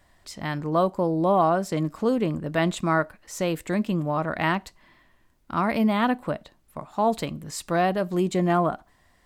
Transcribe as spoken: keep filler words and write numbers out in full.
and local laws, including the Benchmark Safe Drinking Water Act, are inadequate for halting the spread of Legionella.